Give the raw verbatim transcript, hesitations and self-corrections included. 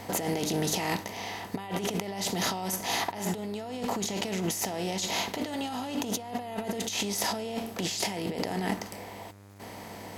زندگی میکرد. مردی که دلش میخواست از دنیای کوچک روستایش به دنیاهای دیگر برود و چیزهای بیشتری بداند.